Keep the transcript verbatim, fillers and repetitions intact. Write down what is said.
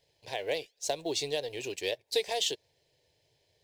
派瑞，三部新传的女主角。最开始